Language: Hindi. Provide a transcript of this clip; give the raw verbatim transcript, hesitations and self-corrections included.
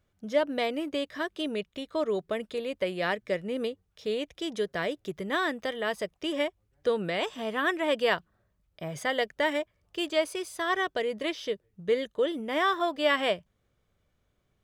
जब मैंने देखा कि मिट्टी को रोपण के लिए तैयार करने में खेत की जुताई कितना अंतर ला सकती है तो मैं हैरान रह गया। ऐसा लगता है कि जैसे सारा परिदृश्य बिल्कुल नया हो गया है!